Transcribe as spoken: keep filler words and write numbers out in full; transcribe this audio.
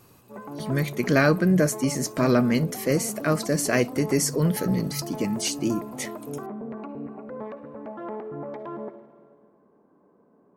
Ich möchte glauben, dass dieses Parlament fest auf der Seite des Unvernünftigen steht.